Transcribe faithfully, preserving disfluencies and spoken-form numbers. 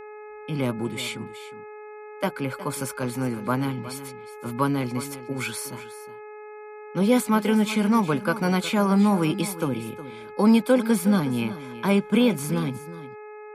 или о будущем. Так легко соскользнуть в банальность, в банальность ужаса. Но я смотрю на Чернобыль как на начало новой истории. Он не только знание, а и предзнань.